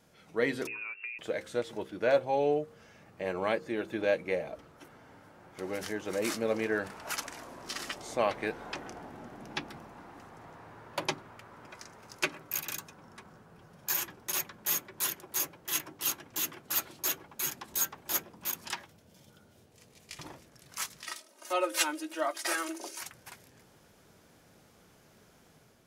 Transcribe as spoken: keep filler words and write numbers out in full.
Raise it so accessible through that hole and right there through that gap. So here's an eight millimeter socket. A lot of the times it drops down.